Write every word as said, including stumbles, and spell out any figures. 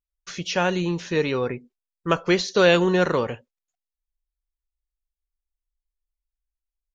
ufficiali inferiori, ma questo è un errore.